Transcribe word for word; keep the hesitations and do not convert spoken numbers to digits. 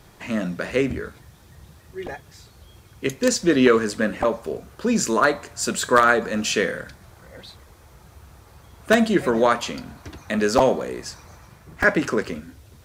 hand behavior. Relax. If this video has been helpful, please like, subscribe, and share. Thank you for watching, and as always, happy clicking.